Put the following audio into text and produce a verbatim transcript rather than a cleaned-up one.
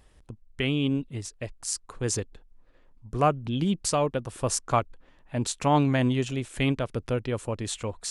The pain is exquisite. Blood leaps out at the first cut, and strong men usually faint after thirty or forty strokes.